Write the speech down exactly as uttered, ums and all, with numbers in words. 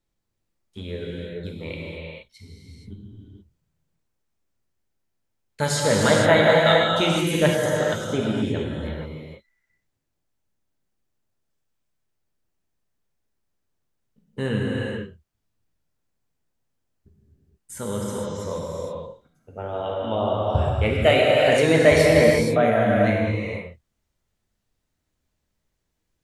っていう夢。確かに毎回なんか休日が一つアクティビティだもんね。うん。そうそうそう。だから、まあ、やりたい、始めたい趣味いっぱいあるね。